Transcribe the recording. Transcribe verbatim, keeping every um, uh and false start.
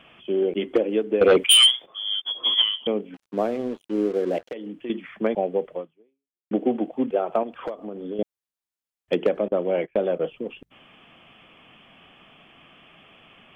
sur les périodes de régulation du chemin, sur la qualité du chemin qu'on va produire. Beaucoup, beaucoup d'ententes qu'il faut harmoniser, être capable d'avoir accès à la ressource.